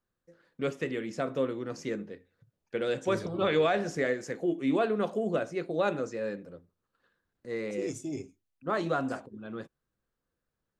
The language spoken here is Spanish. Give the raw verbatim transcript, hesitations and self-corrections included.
no exteriorizar todo lo que uno siente. Pero después sí, uno igual, se, se, igual uno juzga, sigue jugando hacia adentro. Eh, sí, sí. No hay bandas como la nuestra.